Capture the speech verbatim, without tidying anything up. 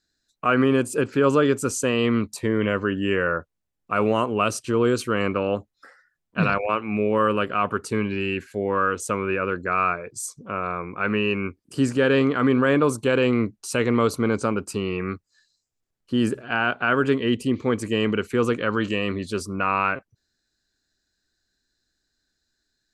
I mean, it's it feels like it's the same tune every year. I want less Julius Randle, and I want more like opportunity for some of the other guys. Um, I mean, he's getting, I mean, Randle's getting second most minutes on the team. He's a- averaging eighteen points a game, but it feels like every game he's just not